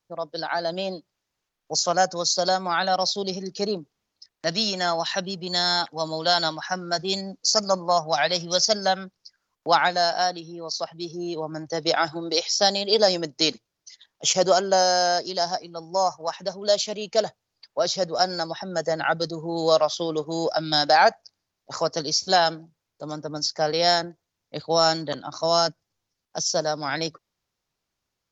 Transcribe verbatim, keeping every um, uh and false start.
رب العالمين، والصلاة والسلام على رسوله الكريم نبينا وحبيبنا ومولانا محمد صلى الله عليه وسلم وعلى آله وصحبه ومن تبعهم بإحسان إلى يوم الدين. أشهد أن لا إله إلا الله وحده لا شريك له وأشهد أن محمدا عبده ورسوله. أما بعد. Ikhwatul Islam, teman-teman sekalian, ikhwan dan akhwat, Assalamualaikum